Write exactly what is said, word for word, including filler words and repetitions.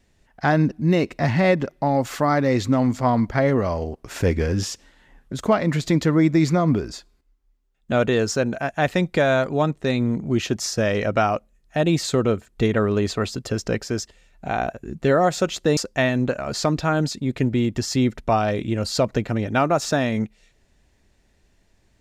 And Nick, ahead of Friday's non-farm payroll figures, it was quite interesting to read these numbers. No, it is. And I think uh, one thing we should say about any sort of data release or statistics is uh, there are such things, and uh, sometimes you can be deceived by, you know, something coming in. Now, I'm not saying